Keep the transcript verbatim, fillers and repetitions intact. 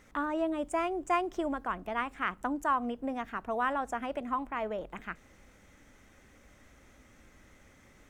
เออยังไงแจ้งแจ้งคิวมาก่อนก็ได้ค่ะต้องจองนิดนึงอะค่ะเพราะว่าเราจะให้เป็นห้อง private นะคะ